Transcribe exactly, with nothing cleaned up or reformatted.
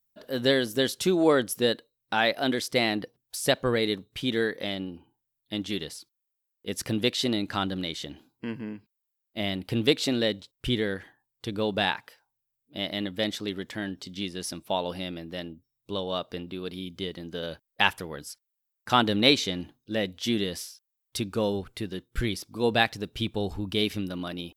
There's there's two words that I understand separated Peter and and Judas. It's conviction and condemnation. Mm-hmm. And conviction led Peter to go back and, and eventually return to Jesus and follow him and then blow up and do what he did in the afterwards. Condemnation led Judas to go to the priest, go back to the people who gave him the money